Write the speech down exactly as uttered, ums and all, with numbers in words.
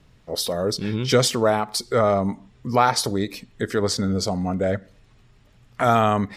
All Stars mm-hmm. just wrapped um, last week, if you're listening to this on Monday. Um,